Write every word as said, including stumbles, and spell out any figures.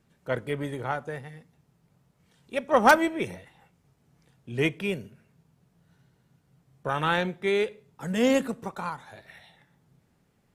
करके भी दिखाते हैं। ये प्रभावी भी है, लेकिन प्राणायाम के अनेक प्रकार है।